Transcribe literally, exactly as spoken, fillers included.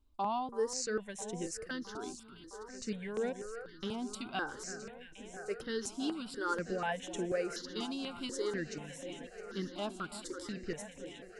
all this service to his country, to Europe, and to us, because he was not obliged to waste any of his energies in efforts to keep his